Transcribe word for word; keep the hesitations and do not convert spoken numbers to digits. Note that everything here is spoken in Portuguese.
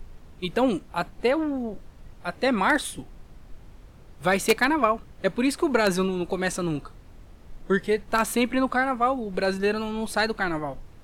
Então, até o até março vai ser carnaval. É por isso que o Brasil não, não começa nunca. Porque tá sempre no carnaval. O brasileiro não, não sai do carnaval.